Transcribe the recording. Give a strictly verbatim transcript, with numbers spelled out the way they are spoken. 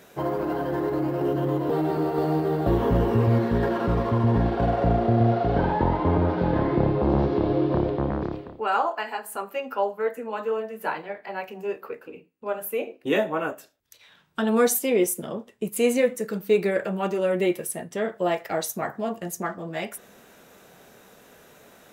Well, I have something called Vertimodular Designer and I can do it quickly. Want to see? Yeah, why not? On a more serious note, it's easier to configure a modular data center like our SmartMod and SmartMod Max